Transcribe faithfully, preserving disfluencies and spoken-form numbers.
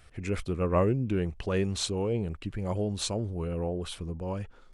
He drifted around doing plain sewing and keeping a home somewhere always for the boy.